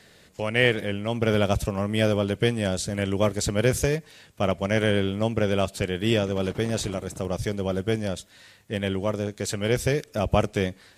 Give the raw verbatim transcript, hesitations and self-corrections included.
poner el nombre de la gastronomía de Valdepeñas en el lugar que se merece, para poner el nombre de la hostelería de Valdepeñas y la restauración de Valdepeñas en el lugar de que se merece, aparte